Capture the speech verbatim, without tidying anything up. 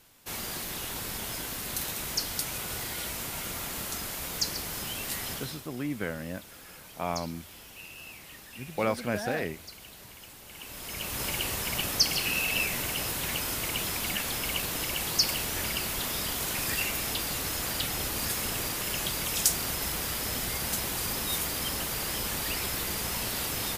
This is the Lee variant. Um, what else can I say?